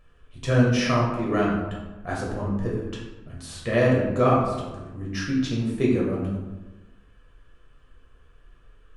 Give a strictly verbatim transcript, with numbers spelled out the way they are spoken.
He turned sharply round, as upon a pivot, and stared aghast at the retreating figure under them.